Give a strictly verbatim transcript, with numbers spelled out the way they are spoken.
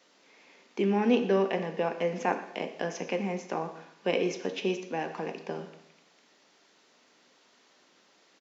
demonic though Annabelle ends up at a second-hand store where it is purchased by a collector